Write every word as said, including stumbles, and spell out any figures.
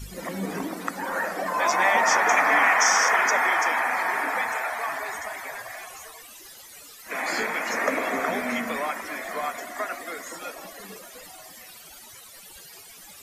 There's an edge, a quick edge, that's a beauty. Goalkeeper like to go out in front of goals.